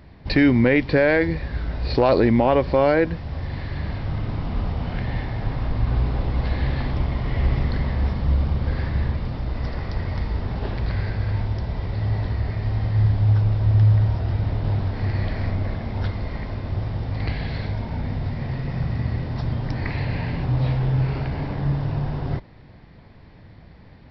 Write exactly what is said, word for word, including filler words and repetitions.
two Maytag, slightly modified.